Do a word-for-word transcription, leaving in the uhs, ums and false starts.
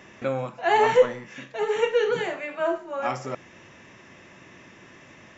No. I like to look at people phone.